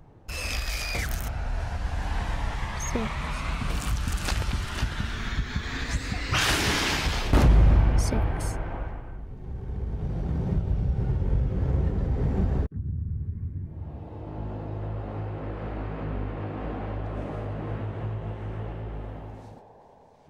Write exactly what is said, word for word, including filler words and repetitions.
So. Six.